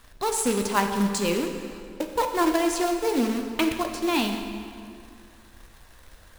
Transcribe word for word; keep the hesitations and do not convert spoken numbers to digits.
I'll see what I can do. What number is your room, and what name?